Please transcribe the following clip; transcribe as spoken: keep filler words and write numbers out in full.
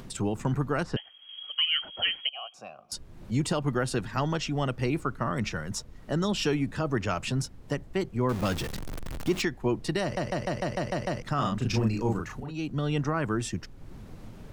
tool from Progressive. Sounds. You tell Progressive how much you want to pay for car insurance, and they'll show you coverage options that fit your budget. Get your quote today. Come to join the over twenty-eight million drivers who